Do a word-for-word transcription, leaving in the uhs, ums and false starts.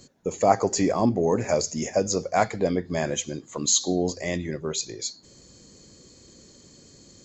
The faculty on board has the heads of academic management from schools and universities.